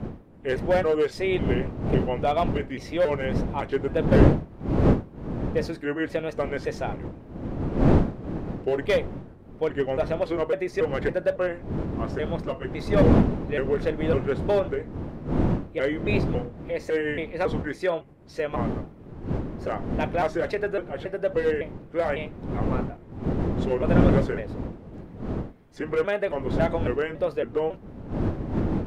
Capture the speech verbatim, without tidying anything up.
es bueno decirle que cuando hagan peticiones H T T P, de suscribirse no es tan necesario. ¿Por qué? Porque cuando hacemos una petición H T T P, hacemos la petición, luego el servidor responde y ahí mismo ese, esa suscripción se mata. O sea, la clase H T T P client la mata. Solo no tenemos que hacer eso. Simplemente cuando sea con eventos del D O M